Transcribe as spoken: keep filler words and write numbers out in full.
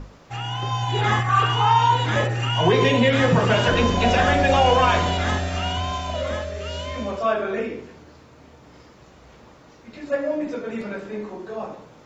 We can hear you, Professor. Is, is everything all right? What I believe. Because they want me to believe in a thing called God.